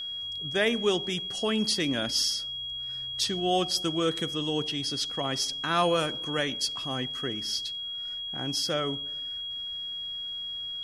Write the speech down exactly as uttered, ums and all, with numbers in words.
They will be pointing us towards the work of the Lord Jesus Christ, our great high priest. And so